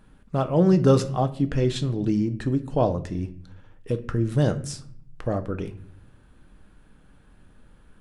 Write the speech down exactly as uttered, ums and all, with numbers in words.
Not only does occupation lead to equality, it prevents property.